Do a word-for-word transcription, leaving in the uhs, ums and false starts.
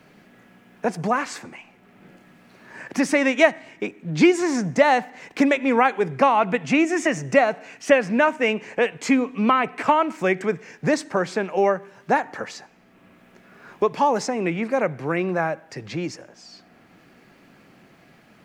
That's blasphemy. To say that, yeah, Jesus' death can make me right with God, but Jesus' death says nothing to my conflict with this person or that person. What Paul is saying, you've got to bring that to Jesus.